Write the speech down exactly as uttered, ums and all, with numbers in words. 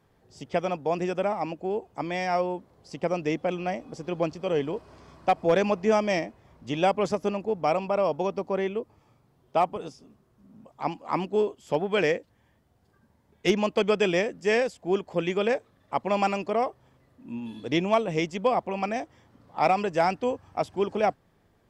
शिक्षादान बंद हो द्वारा आमको आम आउ शिक्षादान दे पारू ना से वंचित रहीलु तापर आम जिला प्रशासन को बारंबार अवगत करइलु तापर आमको सब बेले यही मंतव्य देले जे स्कूल खोली गले आपण मानकर रिन्यूअल हो आपण मैंने आराम रे जातु आ स्कूल खोले